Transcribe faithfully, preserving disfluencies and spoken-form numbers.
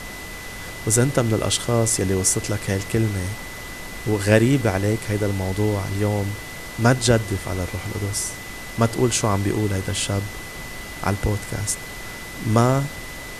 وإذا أنت من الأشخاص يلي وصلت لك هاي الكلمة وغريب عليك هيدا الموضوع اليوم، ما تجدف على الروح القدس، ما تقول شو عم بيقول هيدا الشاب على البودكاست، ما